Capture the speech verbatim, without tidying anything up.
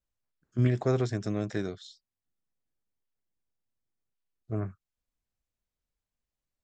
Mil cuatrocientos noventa y dos. Ah,